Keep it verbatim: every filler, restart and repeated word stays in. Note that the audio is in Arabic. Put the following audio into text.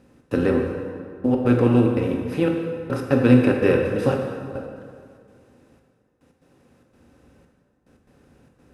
كلمه. هو بيقول له يعني في صاحب بالين كذاب، في صاحب